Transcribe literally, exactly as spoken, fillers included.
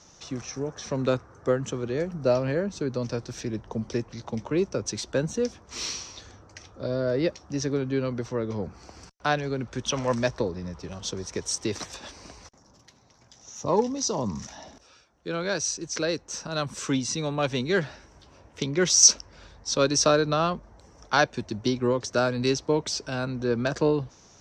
huge rocks from that bunch over there down here, so we don't have to fill it complete with concrete. That's expensive. Uh, yeah, this I'm gonna do now before I go home. And we're gonna put some more metal in it, you know, so it gets stiff. Foam is on. You know guys, it's late and I'm freezing on my finger fingers. So I decided now I put the big rocks down in this box and the metal